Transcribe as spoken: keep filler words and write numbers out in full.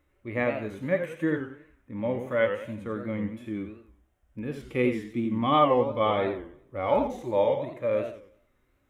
we have this mixture. The mole fractions are going to, in this case, be modeled by Raoult's law, because